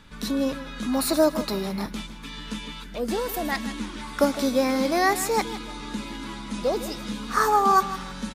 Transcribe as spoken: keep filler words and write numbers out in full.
君、面白いこと言うね。お嬢様、ご機嫌うるわしい。ドジ。はわわ。